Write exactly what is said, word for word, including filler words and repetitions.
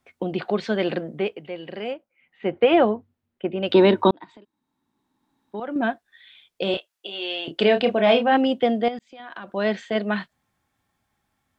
un discurso del, de, del reseteo que tiene que ver con hacer forma. Eh, eh, creo que por ahí va mi tendencia a poder ser más